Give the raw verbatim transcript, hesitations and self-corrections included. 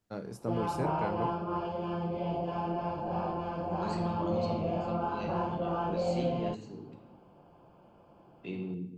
Ah, está muy cerca, ¿no? Pues si nos ponemos a ver esa moneda, pues sí, ya estuvo. Pero